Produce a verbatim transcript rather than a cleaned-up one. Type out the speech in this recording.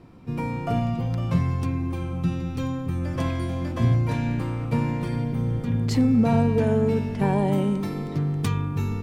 Tomorrow time